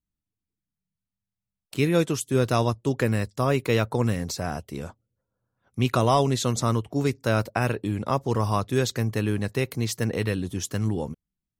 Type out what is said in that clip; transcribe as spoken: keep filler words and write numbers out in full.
Kirjoitustyötä ovat tukeneet Taike ja Koneen säätiö. Mika Launis on saanut Kuvittajat ry:n apurahaa työskentelyyn ja teknisten edellytysten luomiseen.